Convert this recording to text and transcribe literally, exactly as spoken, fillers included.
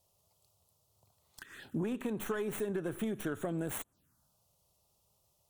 We can trace into the future from this